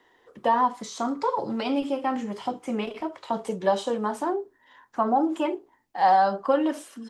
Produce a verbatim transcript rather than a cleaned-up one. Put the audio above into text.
ده في الشنطة، وبما انك كده كده مش بتحطي ميك اب، بتحطي بلاشر مثلا، فممكن آه كل ف-